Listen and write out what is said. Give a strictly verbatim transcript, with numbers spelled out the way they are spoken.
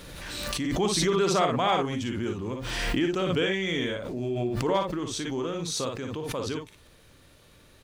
que conseguiu desarmar o indivíduo, e também o próprio segurança tentou fazer o que